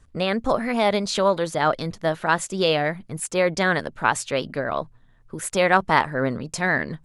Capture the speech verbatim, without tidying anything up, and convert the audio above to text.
Nan put her head and shoulders out into the frosty air and stared down at the prostrate girl, who stared up at her in return.